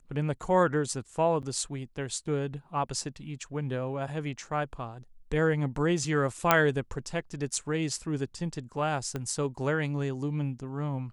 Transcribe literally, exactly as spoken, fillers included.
But in the corridors that followed the suite there stood, opposite to each window, a heavy tripod, bearing a brazier of fire that protected its rays through the tinted glass and so glaringly illumined the room